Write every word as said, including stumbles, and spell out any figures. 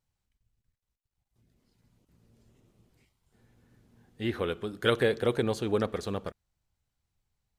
Híjole, pues creo que, creo que no soy buena persona para